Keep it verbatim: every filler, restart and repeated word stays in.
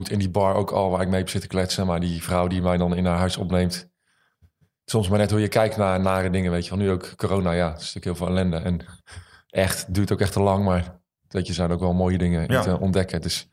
in die bar ook al waar ik mee heb zitten kletsen. Maar die vrouw die mij dan in haar huis opneemt. Soms maar net hoe je kijkt naar nare dingen, weet je wel. Nu ook corona, ja, het is natuurlijk heel veel ellende. En echt, het duurt ook echt te lang, maar weet je, zijn ook wel mooie dingen ja. te ontdekken. Dus